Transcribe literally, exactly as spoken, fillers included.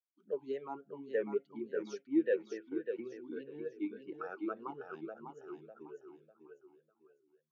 noch jemanden, der mit ihm das Spiel der Pinguine gegen die Adler Mannheim ansehen will.